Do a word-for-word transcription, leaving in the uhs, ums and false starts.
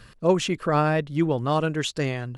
"Oh," she cried, "you will not understand.